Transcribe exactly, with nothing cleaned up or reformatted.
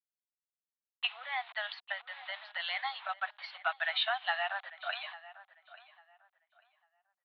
Figura entre els pretendents d'Helena i va participar per això en la guerra de Troia.